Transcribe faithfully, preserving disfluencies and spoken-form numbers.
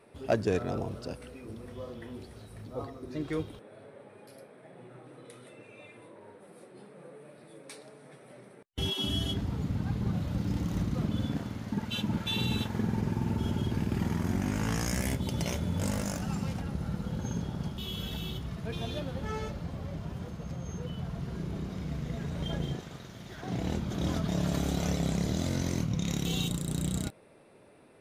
हा जाहीरनामा आमचा आहे. Okay, thank you.